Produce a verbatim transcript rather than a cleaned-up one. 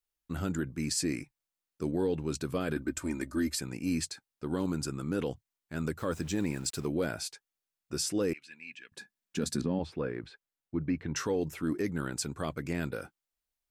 one hundred B C, the world was divided between the Greeks in the east, the Romans in the middle, and the Carthaginians to the west. The slaves in Egypt, just as all slaves, would be controlled through ignorance and propaganda.